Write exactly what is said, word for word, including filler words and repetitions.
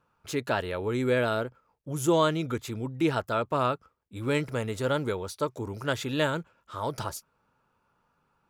चे कार्यावळी वेळार उजो आनी गचीमुड्डी हाताळपाक इव्हेंट मॅनेजरान वेवस्था करूंक नाशिल्ल्यान हांव धास्तावलों.